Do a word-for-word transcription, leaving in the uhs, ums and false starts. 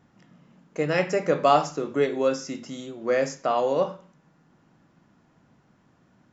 can I take a bus to Great World City West Tower